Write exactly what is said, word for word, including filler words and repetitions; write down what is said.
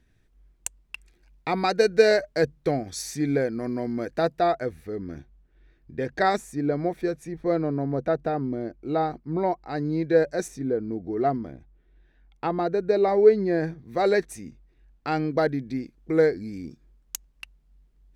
Amadede etɔ̃ si le nɔnɔmetata eve me. Ɖeka si le mɔfiati ƒe nɔnɔmetata me la mlɔ anyi ɖe esi le nogo la me. Amadede la woe nye valeti, aŋgbaɖiɖi kple ʋi.